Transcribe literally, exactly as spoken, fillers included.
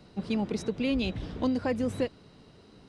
Ему преступлений он находился